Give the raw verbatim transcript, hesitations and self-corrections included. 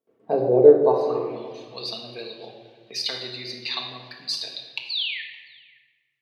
As water buffalo milk was unavailable, they started using cow milk instead.